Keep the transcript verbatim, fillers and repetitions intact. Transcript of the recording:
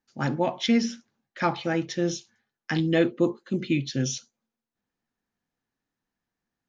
like watches, calculators, and notebook computers.